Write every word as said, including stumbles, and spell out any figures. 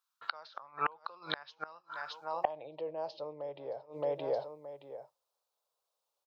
broadcast on local, national, national, and international media. Media. Media.